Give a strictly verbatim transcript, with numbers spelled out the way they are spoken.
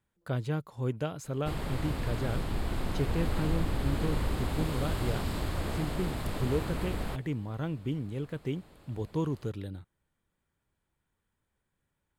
ᱠᱟᱡᱟᱠ ᱦᱚᱭᱫᱟᱜ ᱥᱟᱞᱟᱜ ᱟᱹᱰᱤ ᱠᱟᱡᱟᱠ ᱪᱮᱴᱮᱨ ᱛᱟᱭᱚᱢ ᱤᱧ ᱫᱚ ᱛᱩᱯᱩᱱ ᱚᱲᱟᱜ ᱨᱮᱭᱟᱜ ᱥᱤᱞᱯᱤᱧ ᱠᱷᱩᱞᱟᱹᱣ ᱠᱟᱛᱮ ᱟᱹᱰᱤ ᱢᱟᱨᱟᱝ ᱵᱤᱧ ᱧᱮᱞ ᱠᱟᱛᱮᱧ ᱵᱚᱛᱚᱨ ᱩᱛᱟᱹᱨ ᱞᱮᱱᱟ ᱾